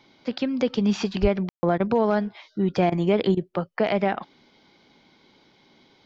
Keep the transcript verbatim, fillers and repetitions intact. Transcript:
Ким да кини сиригэр буолары буолан, үүтээнигэр ыйыппакка эрэ охсуһан